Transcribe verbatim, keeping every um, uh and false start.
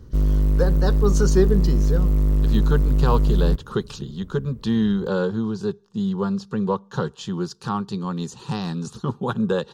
That that was the seventies, yeah. If you couldn't calculate quickly, you couldn't do, uh, who was it, the one Springbok coach who was counting on his hands one day.